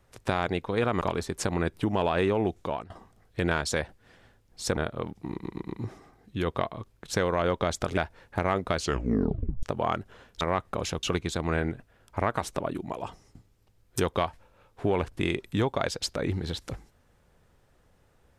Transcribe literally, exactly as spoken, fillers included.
tämä niinku elämä oli sitten semmoinen, että Jumala ei ollutkaan enää se, se joka seuraa jokaista, hän rankaisee, vaan rakkaus, joka olikin semmoinen rakastava Jumala, joka huolehtii jokaisesta ihmisestä.